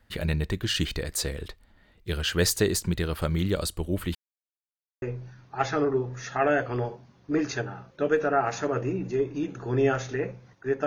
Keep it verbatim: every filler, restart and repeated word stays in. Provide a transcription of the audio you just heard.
die eine nette Geschichte erzählt. Ihre Schwester ist mit ihrer Familie aus beruflich আশানুরূপ সাড়া এখনো মিলছে না, তবে তারা আশাবাদী যে ঈদ ঘনিয়ে আসলে